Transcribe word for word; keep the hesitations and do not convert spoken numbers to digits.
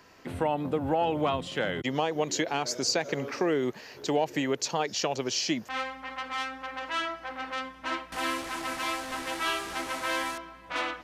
From the Rollwell show. You might want to ask the second crew to offer you a tight shot of a sheep.